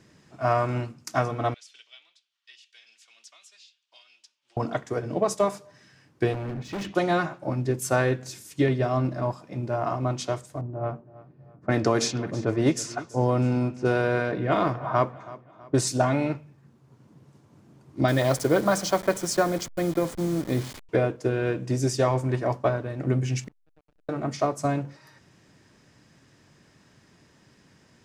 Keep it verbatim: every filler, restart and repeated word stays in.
Ähm, also mein Name ist Philipp Raimund, ich bin fünfundzwanzig und wohne aktuell in Oberstdorf, bin Skispringer und jetzt seit vier Jahren auch in der A-Mannschaft von, der, von den Deutschen mit unterwegs und äh, ja, habe bislang meine erste Weltmeisterschaft letztes Jahr mitspringen dürfen. Ich werde äh, dieses Jahr hoffentlich auch bei den Olympischen Spielen am Start sein.